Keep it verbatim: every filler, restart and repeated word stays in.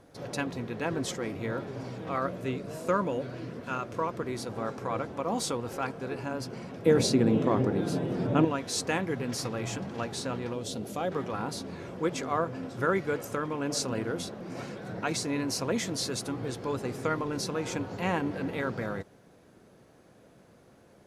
Attempting to demonstrate here are the thermal uh, properties of our product, but also the fact that it has air sealing properties. Unlike standard insulation like cellulose and fiberglass, which are very good thermal insulators, Icynene insulation system is both a thermal insulation and an air barrier.